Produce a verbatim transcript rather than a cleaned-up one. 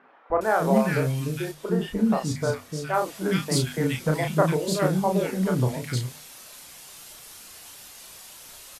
var närvarande vid polisinsatser i anslutning till demonstrationer av olika slag.